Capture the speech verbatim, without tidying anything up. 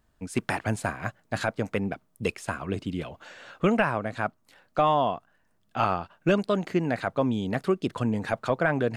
สิบแปดพรรษานะครับยังเป็นแบบเด็กสาวเลยทีเดียวเรื่องราวนะครับก็เอ่อเริ่มต้นขึ้นนะครับก็มีนักธุรกิจคนนึงครับเขากำลังเดิน